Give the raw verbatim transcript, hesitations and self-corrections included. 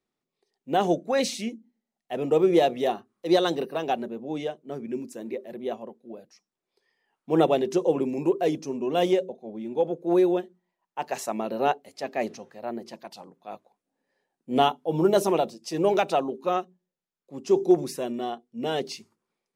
naho kweshi ebindu byabya ebyalangirikiranga nabebuya naho binemutsandia eribya horo kuwethu muna bwanete obuli mundu ayitondolaye okobuyingo bukuwiwe akasamalira ekyakayitokera nekyakatalukako na omundu nasamalira ati kino ngataluka kuchokobusana nachi